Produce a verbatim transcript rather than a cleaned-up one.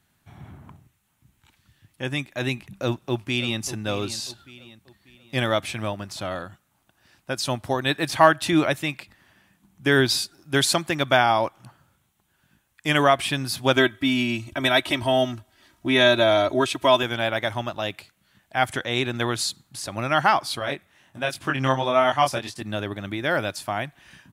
I think I think o- obedience in those interruption moments are that's so important. It, it's hard to I think there's there's something about interruptions, whether it be I mean I came home, we had uh, worship well the other night. I got home at like after eight, and there was someone in our house, right? And that's pretty normal at our house. I just didn't know they were going to be there. That's fine.